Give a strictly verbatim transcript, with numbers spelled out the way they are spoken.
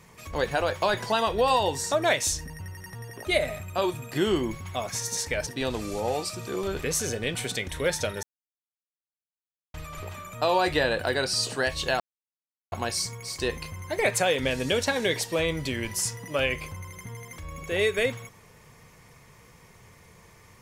Oh wait, how do I? Oh, I climb up walls. Oh, nice. Yeah. Oh, with goo. Oh, this is disgusting. Be on the walls to do it. This is an interesting twist on this. Oh, I get it. I gotta stretch out my stick. I gotta tell you, man, the No Time to Explain dudes, like, they they.